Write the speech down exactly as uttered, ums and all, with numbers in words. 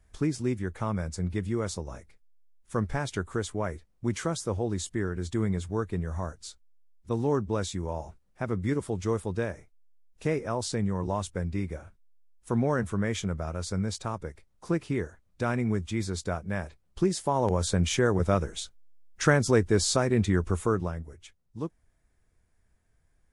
Please leave your comments and give us a like. From Pastor Chris White, we trust the Holy Spirit is doing His work in your hearts. The Lord bless you all. Have a beautiful, joyful day. Que el Señor los bendiga. For more information about us and this topic, click here, dining with jesus dot net. Please follow us and share with others. Translate this site into your preferred language. Look